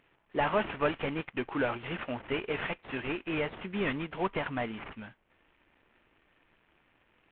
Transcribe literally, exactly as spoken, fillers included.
La roche volcanique de couleur gris foncé est fracturée et a subi un hydrothermalisme.